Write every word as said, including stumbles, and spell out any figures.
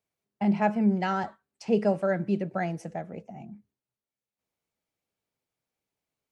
and have him not take over and be the brains of everything.